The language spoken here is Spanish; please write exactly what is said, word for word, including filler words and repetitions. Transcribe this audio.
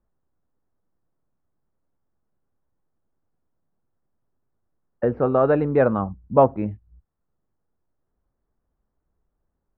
El soldado del invierno, Bucky.